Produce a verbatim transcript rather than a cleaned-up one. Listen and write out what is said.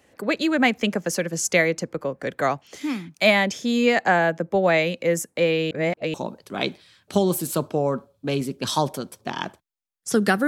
what you might think of as sort of a stereotypical good girl. Hmm. And he, uh, the boy, is a, a COVID, right? Policy support basically halted that. So government